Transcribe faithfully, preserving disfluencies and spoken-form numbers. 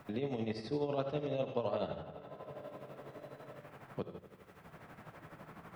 علمني السورة من القرآن.